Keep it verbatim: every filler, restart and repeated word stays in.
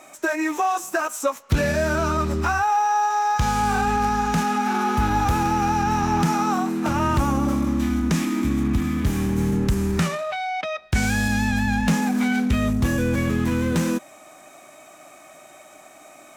Та его сдаться в плен.